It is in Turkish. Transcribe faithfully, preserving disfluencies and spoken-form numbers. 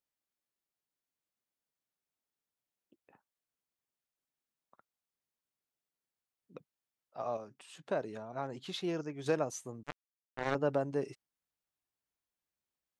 A, süper ya. Yani iki şehir de güzel aslında. Bu arada ben de